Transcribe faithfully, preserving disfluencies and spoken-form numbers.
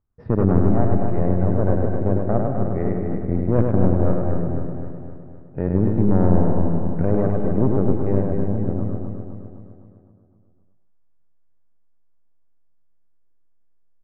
ceremonial que hay, ¿no? Para elegir al Papa, porque en definitiva estamos el último rey absoluto que queda en el mundo, ¿no?